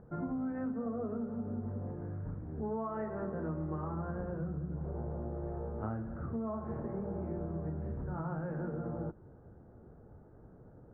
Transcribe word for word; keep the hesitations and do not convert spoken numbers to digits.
Rivers wider than a mile, I'm crossing you in style.